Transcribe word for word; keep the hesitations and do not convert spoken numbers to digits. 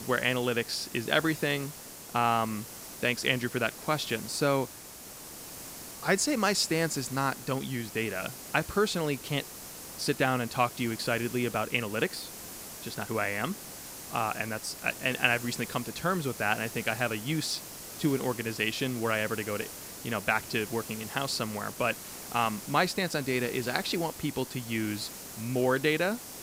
where analytics is everything. Um, thanks, Andrew, for that question. So I'd say my stance is not don't use data. I personally can't sit down and talk to you excitedly about analytics. It's just not who I am. Uh, and that's and, and I've recently come to terms with that. And I think I have a use to an organization were I ever to go to, you know, back to working in-house somewhere. But um, my stance on data is I actually want people to use more data